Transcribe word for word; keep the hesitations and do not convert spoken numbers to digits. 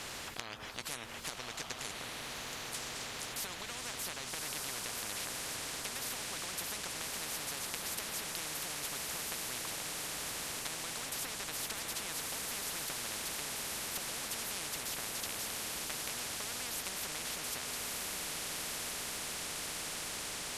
Uh, again, have a look at the paper. So with all that said, I'd better give you a definition. In this talk, we're going to think of mechanisms as extensive game forms with perfect recall. And we're going to say that a strategy is obviously dominant if, for all deviating strategies, at any earliest information set,